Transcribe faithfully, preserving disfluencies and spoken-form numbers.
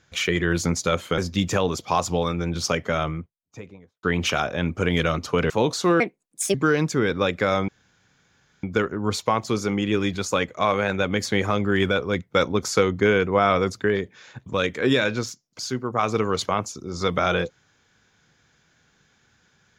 shaders and stuff as detailed as possible, and then just like um taking a screenshot and putting it on Twitter. Folks were super into it. Like um the response was immediately just like, oh man, that makes me hungry. That like that looks so good. Wow, that's great. Like yeah, just super positive responses about it.